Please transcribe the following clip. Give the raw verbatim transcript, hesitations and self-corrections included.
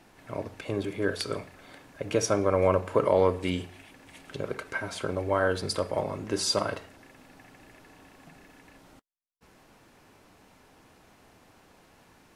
All the pins are here, so I guess I'm going to want to put all of the, you know, the capacitor and the wires and stuff all on this side.